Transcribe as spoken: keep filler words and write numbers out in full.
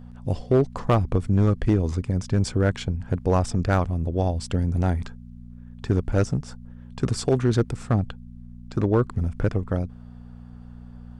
A whole crop of new appeals against insurrection had blossomed out on the walls during the night. To the peasants, to the soldiers at the front, to the workmen of Petrograd.